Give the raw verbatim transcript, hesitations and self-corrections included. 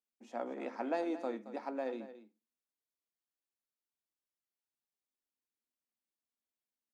مش عارف ايه حلها ايه. طيب دي حلها ايه؟